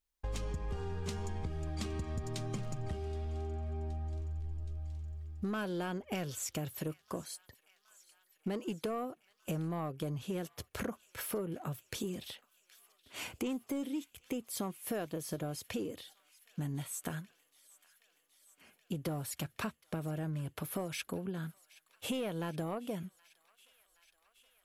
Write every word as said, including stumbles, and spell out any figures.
Mallan älskar frukost. Men idag är magen helt proppfull av pirr. Det är inte riktigt som födelsedagspirr, men nästan. Idag ska pappa vara med på förskolan. Hela dagen.